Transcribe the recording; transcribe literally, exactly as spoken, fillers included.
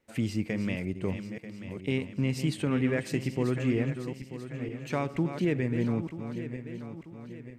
fisica in merito. E ne esistono diverse tipologie? Ciao a tutti e benvenuti.